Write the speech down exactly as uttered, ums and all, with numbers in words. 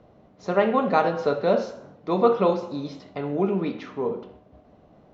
Serangoon Garden Circus Dover Close East and Woolwich Road